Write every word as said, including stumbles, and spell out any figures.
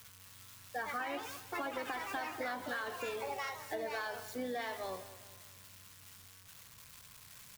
The highest point is at top Bluff Mountain at about sea level.